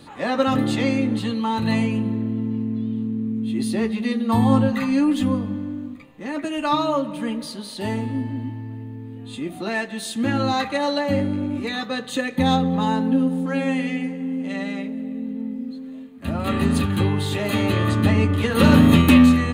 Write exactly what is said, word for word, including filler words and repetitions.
Yeah, but I'm changing my name. She said you didn't order the usual. Yeah, but it all drinks the same. She flared you smell like L A. Yeah, but check out my new frames. Oh, it's a cool shade, it's make you look